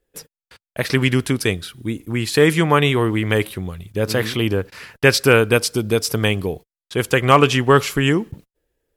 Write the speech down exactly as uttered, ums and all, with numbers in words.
Actually, we do two things. We we save you money or we make you money. That's mm-hmm. actually the that's the that's the that's the main goal. So if technology works for you,